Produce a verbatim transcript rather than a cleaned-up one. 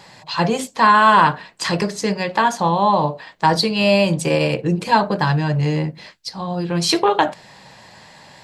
바리스타 자격증을 따서 나중에 이제 은퇴하고 나면은 저 이런 시골 같은